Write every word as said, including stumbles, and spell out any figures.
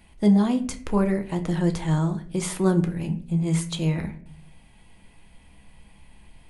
The night porter at the hotel is slumbering in his chair.